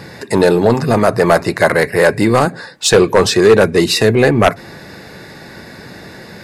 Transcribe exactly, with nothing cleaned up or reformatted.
En el món de la matemàtica recreativa se'l considera deixeble marcant